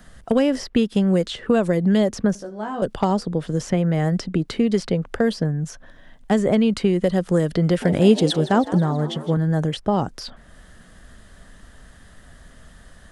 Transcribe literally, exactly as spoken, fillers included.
a way of speaking which whoever admits must allow it possible for the same man to be two distinct persons, as any two that have lived in different ages without the knowledge of one another's thoughts.